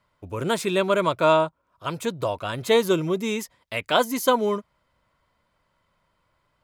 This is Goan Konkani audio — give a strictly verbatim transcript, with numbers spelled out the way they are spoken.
खबर नाशिल्लें मरे म्हाका आमच्या दोगांयचेय जल्मदीस एकाच दिसा म्हूण!